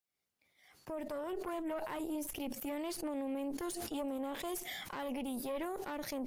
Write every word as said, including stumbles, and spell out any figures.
Por todo el pueblo hay inscripciones, monumentos y homenajes al guerrillero argentino.